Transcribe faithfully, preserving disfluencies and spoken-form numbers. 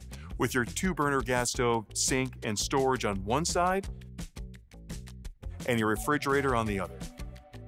With your two burner gas stove, sink, and storage on one side, and your refrigerator on the other.